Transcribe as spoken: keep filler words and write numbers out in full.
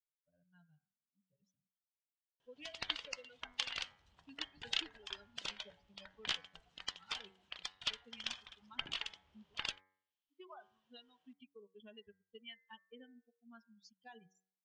para nada interesante. Podría decirse de los principios del siglo, digamos, iniciales, que me acuerdo de mamá y creo que viene un poco más. Es igual, o sea, no critico lo que es la letra, porque tenían, eran un poco más musicales.